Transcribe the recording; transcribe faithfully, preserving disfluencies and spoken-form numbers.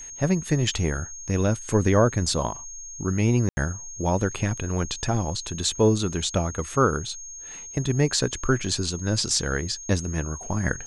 Having finished here, they left for the Arkansas, remaining there while their captain went to Taos to dispose of their stock of furs and to make such purchases of necessaries as the men required.